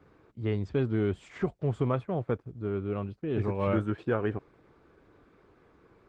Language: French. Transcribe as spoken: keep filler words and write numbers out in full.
il y a une espèce de surconsommation en fait de, de l'industrie. Et, et genre, cette philosophie euh... arrive.